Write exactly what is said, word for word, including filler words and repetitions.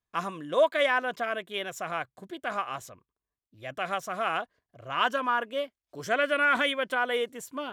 अहं लोकयानचालकेन सह कुपितः आसम्, यतः सः राजमार्गे कुशलजनाः इव चालयति स्म।